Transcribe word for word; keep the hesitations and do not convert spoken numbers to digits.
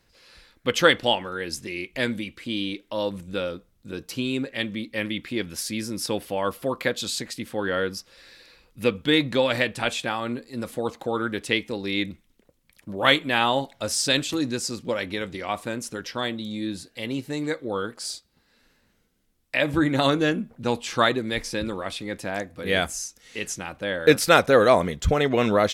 But Trey Palmer is the M V P of the the team, M V P of the season so far. Four catches, sixty-four yards. The big go-ahead touchdown in the fourth quarter to take the lead. Right now, essentially, this is what I get of the offense. They're trying to use anything that works. Every now and then, they'll try to mix in the rushing attack, but yeah. it's it's not there. It's not there at all. I mean, twenty-one rush